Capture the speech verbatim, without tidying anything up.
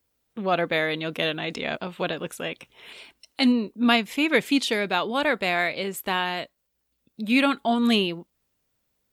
Water Bear and you'll get an idea of what it looks like. And my favorite feature about Water Bear is that you don't only